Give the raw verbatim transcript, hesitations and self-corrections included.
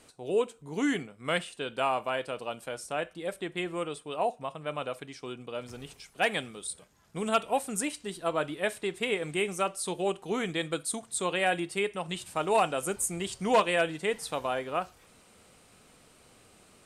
Rot-Grün möchte da weiter dran festhalten. Die F D P würde es wohl auch machen, wenn man dafür die Schuldenbremse nicht sprengen müsste. Nun hat offensichtlich aber die F D P im Gegensatz zu Rot-Grün den Bezug zur Realität noch nicht verloren. Da sitzen nicht nur Realitätsverweigerer.